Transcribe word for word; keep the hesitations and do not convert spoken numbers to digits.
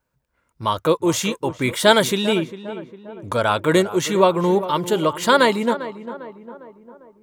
म्हाका अशी अपेक्षा नाशिल्ली. घराकडेन अशी वागणूक आमच्या लक्षांत आयली ना.